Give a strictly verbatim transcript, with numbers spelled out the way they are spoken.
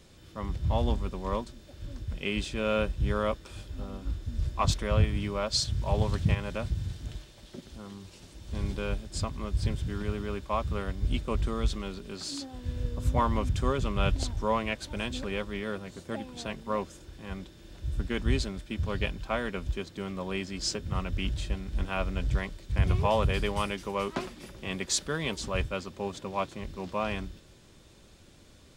from all over the world. Asia, Europe, uh, Australia, the U S, all over Canada. Um, and uh, it's something that seems to be really, really popular. And ecotourism is, is a form of tourism that's growing exponentially every year, like a thirty percent growth. And for good reasons. People are getting tired of just doing the lazy sitting on a beach and, and having a drink kind of holiday. They want to go out and experience life as opposed to watching it go by. And